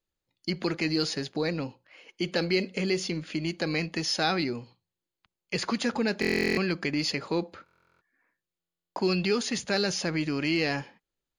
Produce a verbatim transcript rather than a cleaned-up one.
y porque Dios es bueno, y también Él es infinitamente sabio. Escucha con atención lo que dice Job. Con Dios está la sabiduría,